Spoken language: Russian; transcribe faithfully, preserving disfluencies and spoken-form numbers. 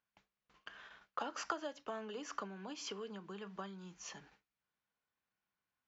Как сказать по-английскому «мы сегодня были в больнице»?